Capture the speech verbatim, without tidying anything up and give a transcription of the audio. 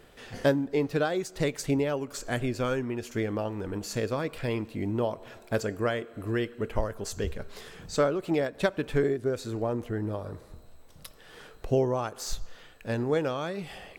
And in today's text, he now looks at his own ministry among them and says, I came to you not as a great Greek rhetorical speaker. So looking at chapter two, verses one through nine, Paul writes, And when I,